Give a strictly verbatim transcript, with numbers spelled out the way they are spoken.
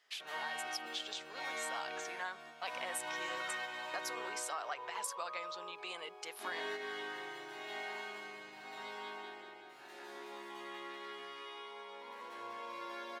which just really sucks, you know? Like, as kids, that's when we saw it, like basketball games, when you'd be in a different...